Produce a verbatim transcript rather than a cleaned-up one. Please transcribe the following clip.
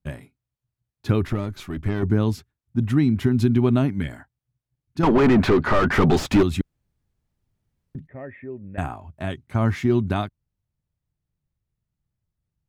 A. Tow trucks, repair bills, the dream turns into a nightmare. Don't wait until car trouble steals you. CarShield now at carshield dot com.